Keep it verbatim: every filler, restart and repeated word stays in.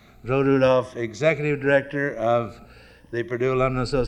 Joe Rudolph, Executive Director of the Purdue Alumni Association.